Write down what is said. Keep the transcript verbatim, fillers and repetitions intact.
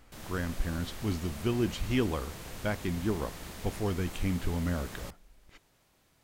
grandparents was the village healer back in Europe before they came to America.